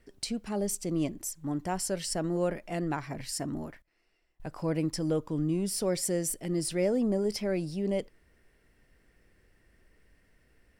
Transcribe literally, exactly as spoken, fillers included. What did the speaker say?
two Palestinians, Montasser Samur and Maher Samur. According to local news sources, an Israeli military unit